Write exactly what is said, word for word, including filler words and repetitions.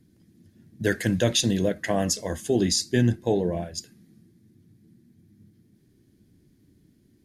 Their conduction electrons are fully spin polarized.